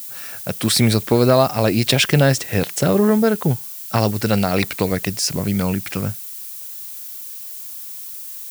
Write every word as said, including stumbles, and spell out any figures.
A tu si mi zodpovedala, ale je ťažké nájsť herca v Ružomberku? Alebo teda na Liptove, keď sa bavíme o Liptove?